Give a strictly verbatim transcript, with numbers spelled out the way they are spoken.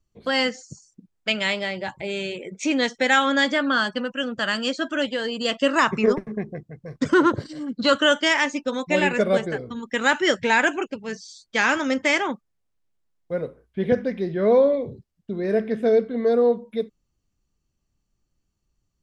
Pues, venga, venga, venga. Eh, sí, no esperaba una llamada que me preguntaran eso, pero yo diría que rápido. Yo creo que así como que la Moriste respuesta, rápido. como que rápido, claro, porque pues ya no me entero. Bueno, fíjate que yo tuviera que saber primero qué